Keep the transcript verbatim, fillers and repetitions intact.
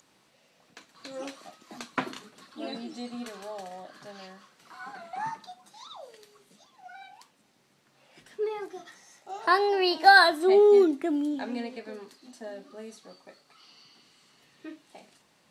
Well, you did eat a roll at dinner. Come here, guys. Hungry, got food. Come here. I'm gonna give him to Blaze real quick. Okay.